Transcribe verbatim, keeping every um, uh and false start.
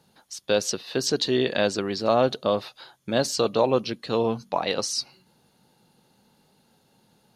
specificity as a result of methodological bias.